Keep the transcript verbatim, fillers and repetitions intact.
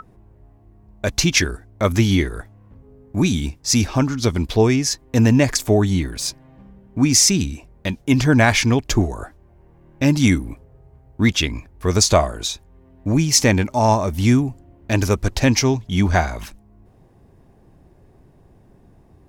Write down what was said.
A Teacher of the Year. We see hundreds of employees in the next four years. We see an international tour. And you, reaching for the stars. We stand in awe of you and the potential you have.